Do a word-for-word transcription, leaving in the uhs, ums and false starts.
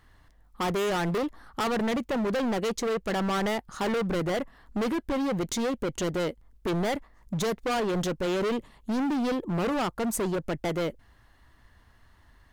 அதே ஆண்டில் அவர் நடித்த முதல் நகைச்சுவை படமான ஹலோ பிரதர் மிகப்பெரிய வெற்றியை பெற்றது, பின்னர் ஜத்வா என்ற பெயரில் இந்தியில் மறு ஆக்கம் செய்யப்பட்டது.